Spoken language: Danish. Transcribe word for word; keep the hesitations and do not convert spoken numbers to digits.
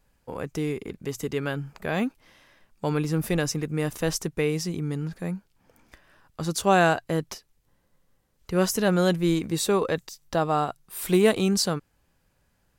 Og at det, hvis det er det, man gør, ikke? Hvor man ligesom finder sin lidt mere faste base i mennesker, ikke? Og så tror jeg, at det var også det der med, at vi, vi så, at der var flere ensomme.